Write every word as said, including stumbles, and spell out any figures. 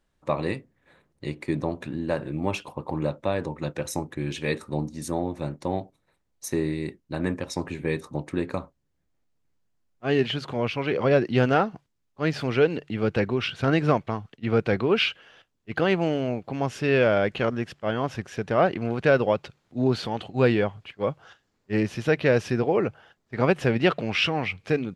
parler. Et que donc là, moi je crois qu'on l'a pas, et donc la personne que je vais être dans dix ans, vingt ans, c'est la même personne que je vais être dans tous les cas. Ah, il y a des choses qui vont changer. Regarde, il y en a, quand ils sont jeunes, ils votent à gauche. C'est un exemple, hein. Ils votent à gauche, et quand ils vont commencer à acquérir de l'expérience, et cetera, ils vont voter à droite, ou au centre, ou ailleurs, tu vois. Et c'est ça qui est assez drôle, c'est qu'en fait, ça veut dire qu'on change. Tu sais,